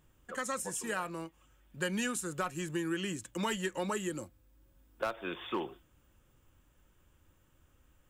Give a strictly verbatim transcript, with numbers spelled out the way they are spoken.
Kasa Sisiano, the news is that he's been released. That is so.